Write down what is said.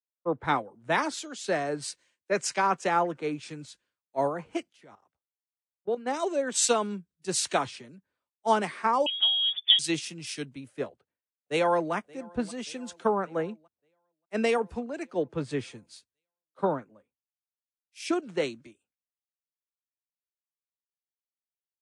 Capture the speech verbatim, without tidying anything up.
for power. Vassar says that Scott's allegations are a hit job. Well, now there's some discussion on how positions should be filled. They are elected they are positions they are, currently, they are, and they are political positions currently. Should they be?